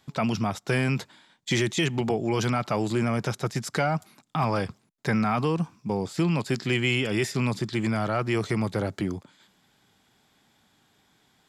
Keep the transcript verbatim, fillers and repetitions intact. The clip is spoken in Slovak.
tam už má stent, čiže tiež bolo uložená tá uzlina metastatická, ale ten nádor bol silno citlivý a je silno citlivý na radiochemoterapiu.